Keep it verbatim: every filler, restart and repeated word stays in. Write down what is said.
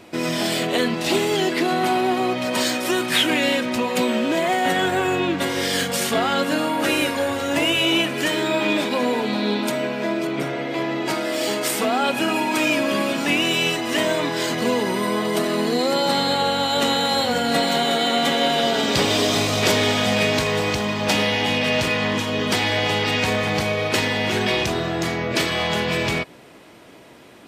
and pick up the crippled man. Father, we will lead them home. Father, we will lead them home.